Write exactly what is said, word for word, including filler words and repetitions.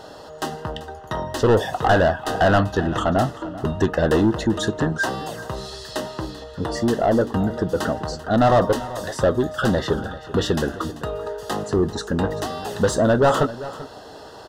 تروح على علامة القناة وتدق على يوتيوب سيتنجز وتصير على كونكتد اكونتس. انا رابط حسابي خلني اشيله بشيل لكم تسوي ديسكونكت بس انا داخل